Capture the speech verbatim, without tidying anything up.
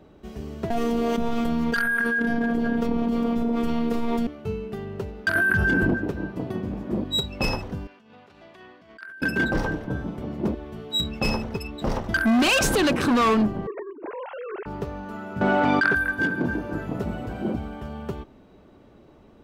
Meesterlijk gewoon!